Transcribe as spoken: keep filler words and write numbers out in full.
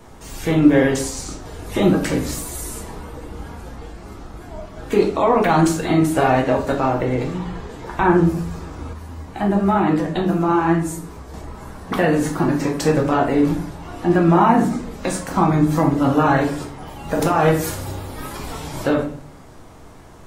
fingers, fingertips, the organs inside of the body, and and the mind, and the mind that is connected to the body, and the mind is coming from the life, the life, the